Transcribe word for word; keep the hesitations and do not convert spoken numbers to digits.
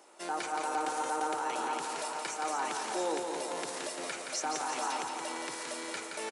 Вставай, вставай, пол, вставай.